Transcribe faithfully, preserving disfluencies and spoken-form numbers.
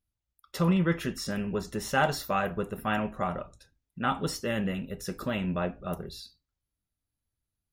Tony Richardson was dissatisfied with the final product, notwithstanding its acclaim by others.